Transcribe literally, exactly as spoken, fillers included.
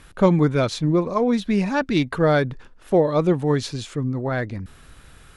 "Come with us, and we'll always be happy," cried four other voices from the wagon.